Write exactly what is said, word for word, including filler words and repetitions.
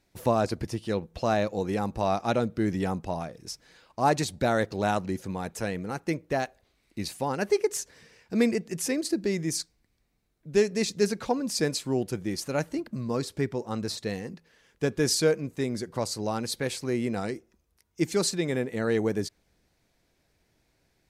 a particular player or the umpire. I don't boo the umpires. I just barrack loudly for my team. And I think that is fine. I think it's, I mean, it, it seems to be this, there, there's, there's a common sense rule to this that I think most people understand, that there's certain things that cross the line, especially, you know, if you're sitting in an area where there's